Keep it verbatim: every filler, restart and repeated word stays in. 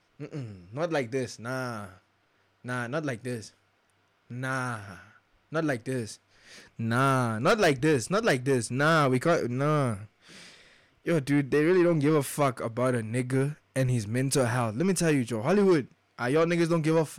Mm-mm, not like this. Nah. Nah, not like this. Nah. Not like this. Nah. Not like this. Not like this. Nah, we can't. Nah. Yo, dude, they really don't give a fuck about a nigga and his mental health. Let me tell you, Joe. Hollywood. Uh, y'all niggas don't give a fuck.